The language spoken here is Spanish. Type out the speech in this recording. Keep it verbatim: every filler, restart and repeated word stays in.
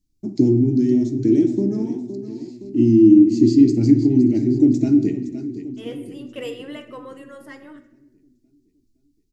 A todo el mundo lleva su teléfono y sí, sí, estás en comunicación constante. Es increíble cómo de unos años